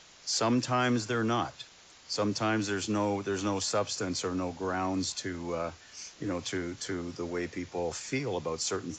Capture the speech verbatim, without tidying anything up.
Sometimes they're not. Sometimes there's no there's no substance or no grounds to uh, you know to to the way people feel about certain